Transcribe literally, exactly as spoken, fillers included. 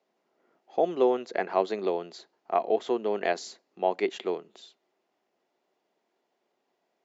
Home loans and housing loans are also known as mortgage loans.